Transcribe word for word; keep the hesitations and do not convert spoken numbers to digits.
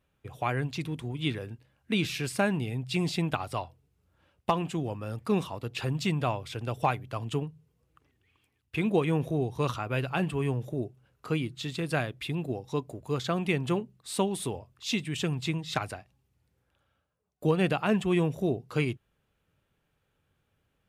华人基督徒艺人历时三年精心打造，帮助我们更好地沉浸到神的话语当中。苹果用户和海外的安卓用户可以直接在苹果和谷歌商店中搜索戏剧圣经下载。国内的安卓用户可以